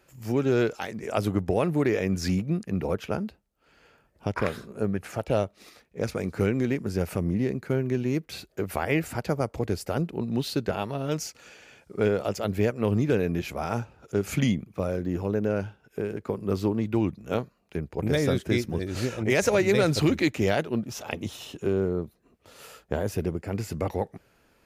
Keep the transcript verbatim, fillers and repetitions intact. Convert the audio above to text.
wurde, ein, also geboren wurde er in Siegen in Deutschland. Hat er äh, mit Vater erstmal in Köln gelebt, mit seiner Familie in Köln gelebt, weil Vater war Protestant und musste damals, äh, als Antwerpen noch niederländisch war, äh, fliehen, weil die Holländer äh, konnten das so nicht dulden, ne? Den Protestantismus. Nee, das geht, nee, er ist aber irgendwann zurückgekehrt und ist eigentlich, äh, ja, ist ja der bekannteste Barock.